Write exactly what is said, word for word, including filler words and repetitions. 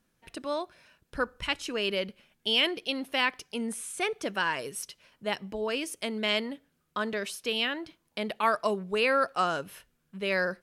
perpetuated, and in fact incentivized that boys and men understand and are aware of their